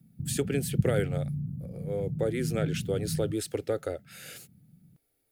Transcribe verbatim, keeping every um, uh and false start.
все, в принципе, правильно. Пари знали, что они слабее «Спартака».